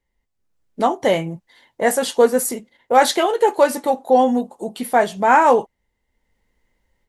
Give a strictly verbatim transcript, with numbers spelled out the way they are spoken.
Não tenho. Essas coisas assim. Eu acho que a única coisa que eu como, o que faz mal.